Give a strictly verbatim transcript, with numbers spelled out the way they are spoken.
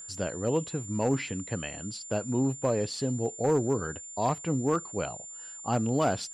is that relative motion commands that move by a symbol or word often work well, unless